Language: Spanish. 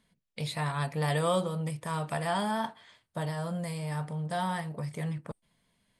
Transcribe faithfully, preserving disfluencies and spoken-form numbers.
Ella aclaró dónde estaba parada, para dónde apuntaba en cuestiones políticas.